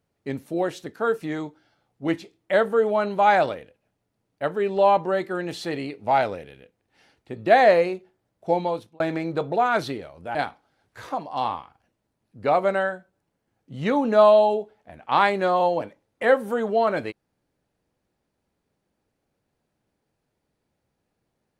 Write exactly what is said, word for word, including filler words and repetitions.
enforced the curfew, which everyone violated. Every lawbreaker in the city violated it. Today, Cuomo's blaming de Blasio. Now, come on, Governor, you know, and I know, and every one of the